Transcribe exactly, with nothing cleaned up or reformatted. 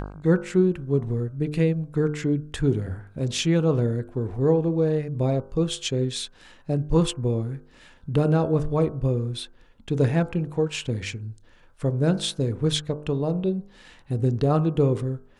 Gertrude Woodward became Gertrude Tudor, and she and Alaric were whirled away by a post-chaise and post-boy, done out with white bows, to the Hampton Court station. From thence they whisked up to London, and then down to Dover,